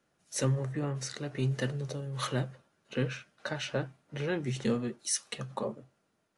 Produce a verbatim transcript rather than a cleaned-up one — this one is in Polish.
Zamówiłam w sklepie internetowym chleb, ryż, kaszę, drżek wiśniowy i sok jabłkowy.